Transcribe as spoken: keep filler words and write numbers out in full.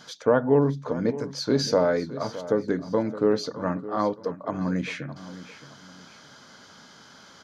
Struggle committed suicide after the bunkers ran out of ammunition.